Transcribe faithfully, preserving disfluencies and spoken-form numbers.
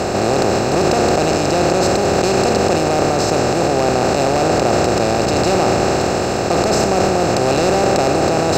અને ઈજાગ્રસ્તો એક જ પરિવારના સભ્યો હોવાના અહેવાલ પ્રાપ્ત થયા છે, જેમાં અકસ્માતમાં ધોલેરા તાલુકાના